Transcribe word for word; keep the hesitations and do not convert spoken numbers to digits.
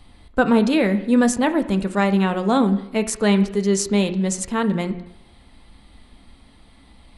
"But my dear, you must never think of riding out alone," exclaimed the dismayed Missus Condiment.